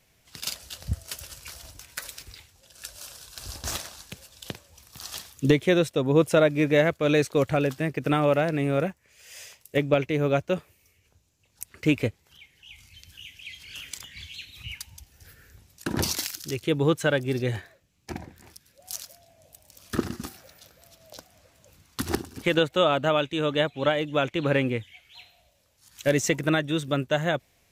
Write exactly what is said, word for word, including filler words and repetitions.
देखिए दोस्तों बहुत सारा गिर गया है, पहले इसको उठा लेते हैं कितना हो रहा है, नहीं हो रहा है, एक बाल्टी होगा तो ठीक है। देखिए बहुत सारा गिर गया है। देखिए दोस्तों आधा बाल्टी हो गया है, पूरा एक बाल्टी भरेंगे और इससे कितना जूस बनता है आप